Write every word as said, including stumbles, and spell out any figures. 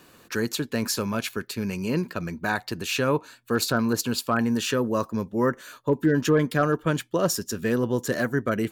Draitser, thanks so much for tuning in, coming back to the show. First-time listeners finding the show, welcome aboard. Hope you're enjoying Counterpunch Plus. It's available to everybody